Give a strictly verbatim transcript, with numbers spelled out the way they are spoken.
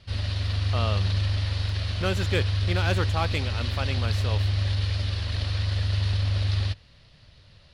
Um, no, this is good. You know, as we're talking, I'm finding myself